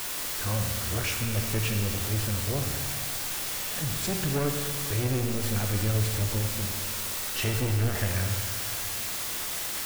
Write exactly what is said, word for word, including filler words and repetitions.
Tom rushed from the kitchen with a basin of water and set to work bathing Miss Abigail's temples and chafing her hair.